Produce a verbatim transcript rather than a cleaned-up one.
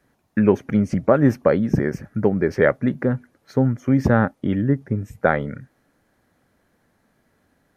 Los principales países donde se aplica son Suiza y Liechtenstein.